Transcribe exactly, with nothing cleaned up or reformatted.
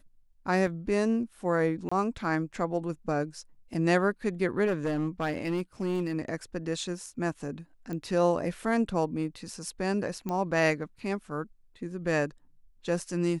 I have been for a long time troubled with bugs and never could get rid of them by any clean and expeditious method until a friend told me to suspend a small bag of camphor to the bed just in the